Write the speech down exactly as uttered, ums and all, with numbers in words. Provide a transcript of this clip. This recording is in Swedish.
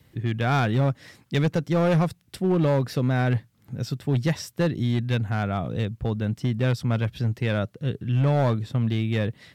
hur det är. Jag, jag vet att jag har haft två lag som är, alltså två gäster i den här eh, podden tidigare som har representerat eh, lag som ligger